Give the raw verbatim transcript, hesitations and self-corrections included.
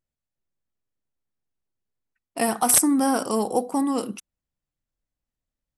E, Aslında e, o konu